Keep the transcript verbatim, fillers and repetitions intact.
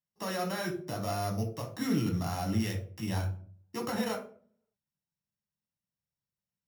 ja näyttävää, mutta kylmää liekkiä, joka herää